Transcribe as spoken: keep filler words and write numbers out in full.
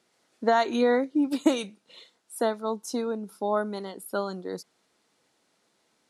That year, he made several two- and four-minute cylinders.